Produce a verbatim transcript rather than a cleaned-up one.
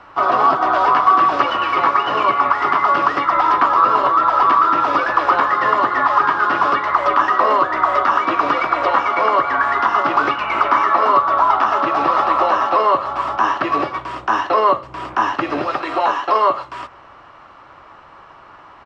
Give them what they want. Uh.